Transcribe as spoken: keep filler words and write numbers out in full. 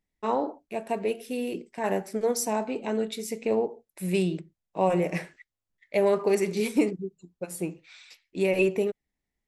Eu acabei que, cara, tu não sabe a notícia que eu vi. Olha, é uma coisa de, de tipo assim. E aí tem.